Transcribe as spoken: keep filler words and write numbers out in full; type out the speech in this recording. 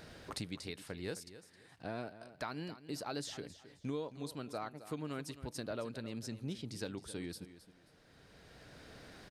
Aktivität verlierst, äh, dann ist alles schön. Nur muss man sagen, fünfundneunzig Prozent aller Unternehmen sind nicht in dieser luxuriösen